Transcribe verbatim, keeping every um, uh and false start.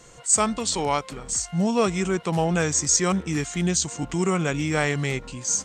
Santos o Atlas. Mudo Aguirre toma una decisión y define su futuro en la Liga M X.